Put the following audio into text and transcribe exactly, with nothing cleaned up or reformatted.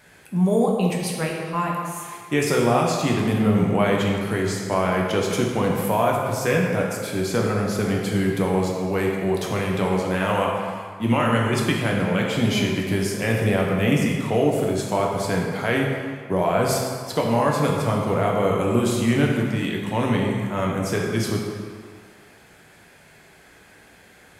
More interest rate hikes. Yeah, so last year the minimum wage increased by just two point five percent. That's to seven hundred seventy-two dollars a week or twenty dollars an hour. You might remember this became an election issue because Anthony Albanese called for this five percent pay rise. Scott Morrison at the time called Albo a loose unit with the economy um, and said that this would